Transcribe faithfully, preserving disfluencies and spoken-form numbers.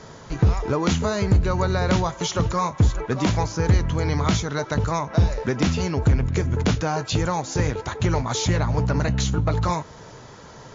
لوش باين نيجا ولا روح فيش لوكان لا ديفونسيريت ويني معاشر لاتاكان بلادي تحين وكان بكذبك تبدا تيران سير تحكي لهم على الشارع وانت مركش في البلكان